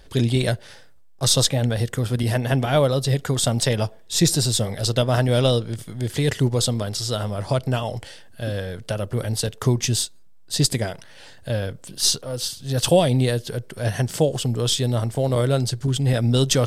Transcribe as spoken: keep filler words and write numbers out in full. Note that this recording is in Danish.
brillere, og så skal han være head coach, fordi han, han var jo allerede til head coach samtaler sidste sæson. Altså der var han jo allerede ved, ved flere klubber, som var interesseret. Han var et hot navn, øh, da der blev ansat coaches sidste gang. Øh, så, jeg tror egentlig, at, at, at han får, som du også siger, når han får nøglerne til bussen her med Josh